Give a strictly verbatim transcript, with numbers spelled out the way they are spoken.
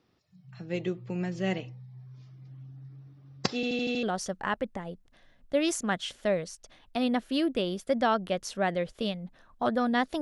a vyjdu po mezery. Loss of appetite. There is much thirst, and in a few days the dog gets rather thin, although nothing